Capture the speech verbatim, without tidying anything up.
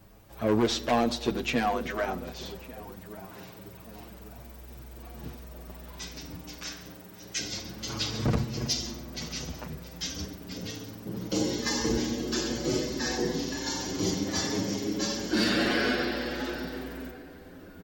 a response to the challenge around this.